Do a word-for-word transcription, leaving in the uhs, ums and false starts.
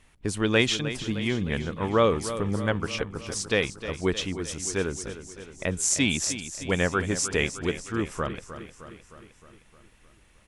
His relation to the Union arose from the membership of the state of which he was a citizen, and ceased whenever his state withdrew from it.